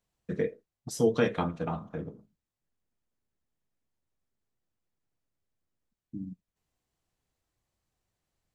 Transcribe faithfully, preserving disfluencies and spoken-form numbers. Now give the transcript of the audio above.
で、爽快感みたいなのあったりとか。うん